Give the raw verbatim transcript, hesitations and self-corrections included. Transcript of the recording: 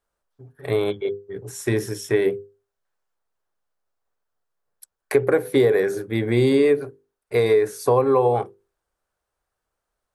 Eh, sí, sí, sí. ¿Qué prefieres? ¿Vivir eh, solo